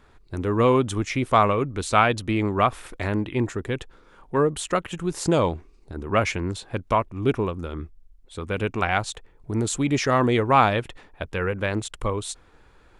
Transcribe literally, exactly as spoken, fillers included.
and the roads which he followed, besides being rough and intricate, were obstructed with snow, and the Russians had thought little of them, so that at last, when the Swedish army arrived at their advanced posts,